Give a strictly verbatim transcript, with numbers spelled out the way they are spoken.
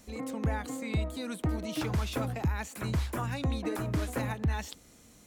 لیتون رقصید یه روز بودی شما شاخه اصلی آهنگ میدادیم واسه هر نسل